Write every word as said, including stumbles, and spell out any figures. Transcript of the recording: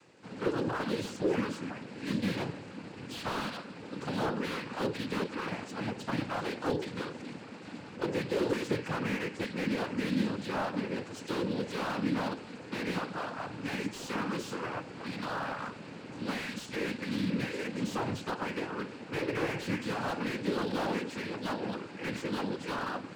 Maybe they actually job, maybe they'll go into a double, entry level job.